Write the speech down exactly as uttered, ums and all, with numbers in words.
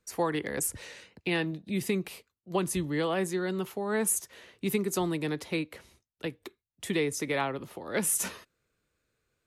It's forty years. And you think once you realize you're in the forest, you think it's only going to take like two days to get out of the forest.